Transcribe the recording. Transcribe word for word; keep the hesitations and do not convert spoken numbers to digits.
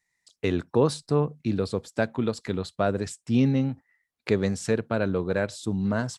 el costo y los obstáculos que los padres tienen que vencer para lograr su más